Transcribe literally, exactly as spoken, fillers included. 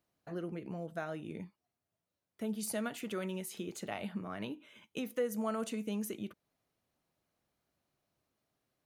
a little bit more value. Thank you so much for joining us here today, Hermione. If there's one or two things that you'd